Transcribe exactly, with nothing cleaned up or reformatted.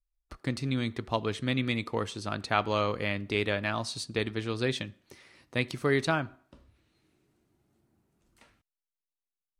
continuing to publish many, many courses on Tableau and data analysis and data visualization. Thank you for your time.